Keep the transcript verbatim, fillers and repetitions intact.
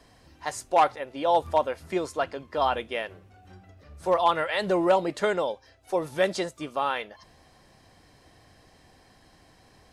has sparked and the All-Father feels like a god again. For honor and the realm eternal, for vengeance divine,